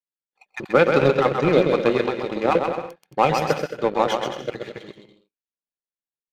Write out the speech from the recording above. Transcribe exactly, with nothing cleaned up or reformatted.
Відверто неправдиве подає матеріал майстер до важчих архів.